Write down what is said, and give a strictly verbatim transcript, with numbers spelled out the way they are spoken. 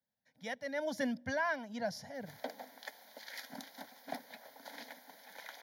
que ya tenemos en plan ir a hacer.